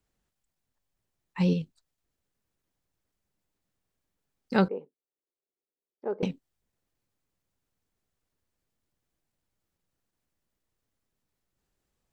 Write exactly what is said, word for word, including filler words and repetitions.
Ahí. Ok. Ok.